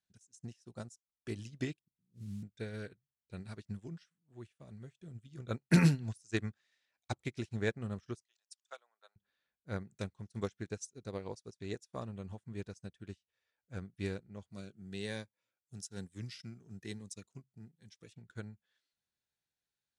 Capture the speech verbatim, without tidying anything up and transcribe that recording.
das ist nicht so ganz beliebig. Und äh, dann habe ich einen Wunsch, wo ich fahren möchte und wie. Und dann muss es eben abgeglichen werden und am Schluss kriege ich eine Zuteilung und dann, ähm, dann kommt zum Beispiel das dabei raus, was wir jetzt fahren. Und dann hoffen wir, dass natürlich ähm, wir nochmal mehr unseren Wünschen und denen unserer Kunden entsprechen können.